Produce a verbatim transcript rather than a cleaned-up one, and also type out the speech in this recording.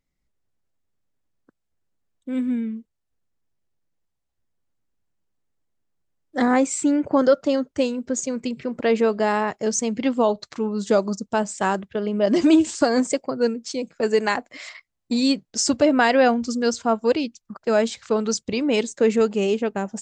Uhum. Ai, sim, quando eu tenho tempo, assim, um tempinho pra jogar, eu sempre volto pros jogos do passado pra lembrar da minha infância, quando eu não tinha que fazer nada. E Super Mario é um dos meus favoritos, porque eu acho que foi um dos primeiros que eu joguei, jogava